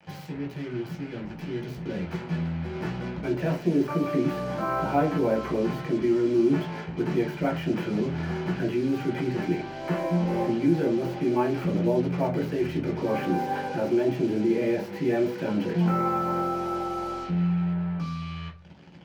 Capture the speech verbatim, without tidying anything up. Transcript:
simultaneously on the clear display. When testing is complete, the hide wire plugs can be removed with the extraction tool and used repeatedly. The user must be mindful of all the proper safety precautions as mentioned in the A S T M standard.